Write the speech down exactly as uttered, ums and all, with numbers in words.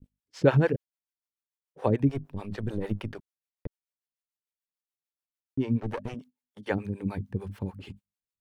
سهرة ꯈ꯭ꯋꯥꯏꯗꯒꯤ ꯄꯥꯝꯖꯕ ꯂꯥꯏꯔꯤꯛꯀꯤ ꯗꯣꯛ ꯌꯦꯡꯕꯗ ꯑꯩ ꯌꯥꯝꯅ ꯅꯨꯡꯉꯥꯏꯇꯕ ꯐꯥꯎꯈꯤ꯫